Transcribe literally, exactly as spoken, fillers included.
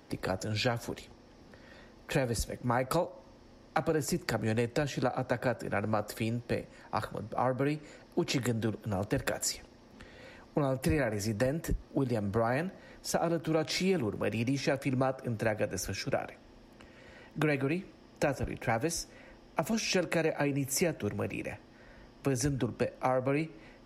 picat în jafuri. Travis McMichael a părăsit camioneta și l-a atacat înarmat fiind pe Ahmaud Arbery, ucigându-l în altercație. Un al treilea rezident, William Bryan, s-a alăturat și el urmăririi și a filmat întreaga desfășurare. Gregory, tatăl lui Travis, a fost cel care a inițiat urmărirea. Văzându-l pe Arbery,